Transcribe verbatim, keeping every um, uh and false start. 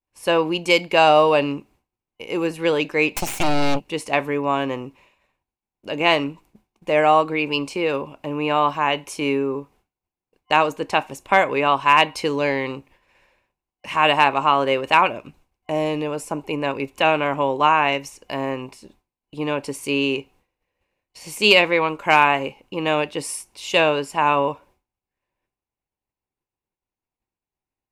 So we did go, and it was really great to see just everyone. And again, they're all grieving too. And we all had to, that was the toughest part. We all had to learn how to have a holiday without him. And it was something that we've done our whole lives. And, you know, to see, to see everyone cry, you know, it just shows how